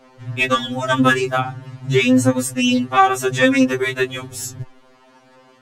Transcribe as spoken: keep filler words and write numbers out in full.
Ito ang unang balita. James Agustin para sa G M A Integrated News.